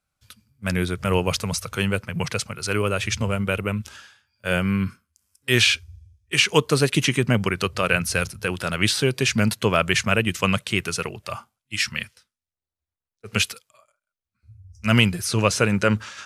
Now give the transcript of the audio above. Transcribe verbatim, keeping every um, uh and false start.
menőzött, mert olvastam azt a könyvet, meg most lesz majd az előadás is novemberben. Um, és, és ott az egy kicsikét megborította a rendszert, de utána visszajött, és ment tovább, és már együtt vannak kétezer óta ismét. Tehát most, na mindegy, szóval szerintem